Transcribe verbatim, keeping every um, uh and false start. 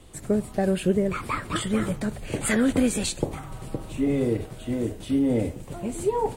Scoți, dar ușurel, da, ușurel de tot, să nu-l trezești. Ce, ce, cine? Vezi eu.